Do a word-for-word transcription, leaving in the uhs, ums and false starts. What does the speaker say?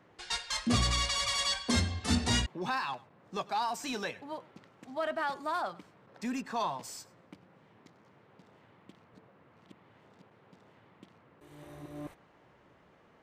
Wow. Look, I'll see you later. Well, what about love? Duty calls.